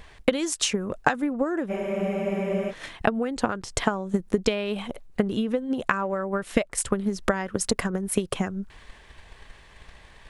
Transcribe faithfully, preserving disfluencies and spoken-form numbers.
It is true, every word of it. And went on to tell that the day and even the hour were fixed when his bride was to come and seek him.